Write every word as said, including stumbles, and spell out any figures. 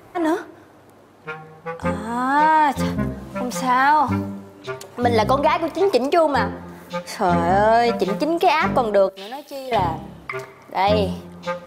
Anh hả? À, không sao. Mình là con gái của chính Chỉnh Chu mà. Trời ơi, chỉnh chính cái áp còn được nữa, nói chi là... Đây,